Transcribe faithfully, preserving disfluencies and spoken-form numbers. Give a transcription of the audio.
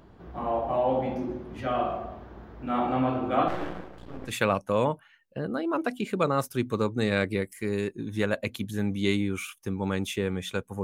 a, a óbito já na, na madrugada. To się lato. No i mam taki chyba nastrój podobny jak, jak wiele ekip z N B A już w tym momencie, myślę, powoli